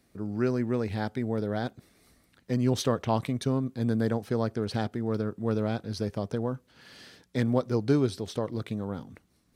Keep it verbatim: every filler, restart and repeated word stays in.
that are really, really happy where they're at, and you'll start talking to them, and then they don't feel like they're as happy where they're where they're at as they thought they were. And what they'll do is they'll start looking around.